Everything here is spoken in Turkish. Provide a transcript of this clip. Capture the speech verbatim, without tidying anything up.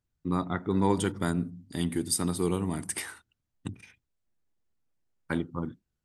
Na- Aklımda olacak, ben en kötü sana sorarım artık. Haluk var.